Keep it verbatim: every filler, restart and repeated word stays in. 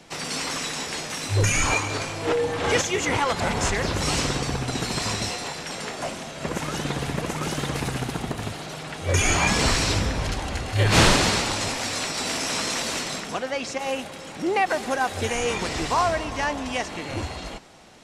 Just use your helipad, sir. What do they say? Never put up today what you've already done yesterday.